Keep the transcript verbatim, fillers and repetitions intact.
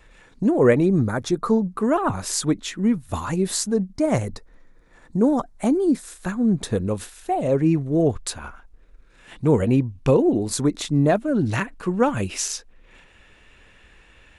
nor any magical grass which revives the dead, nor any fountain of fairy water, nor any bowls which never lack rice.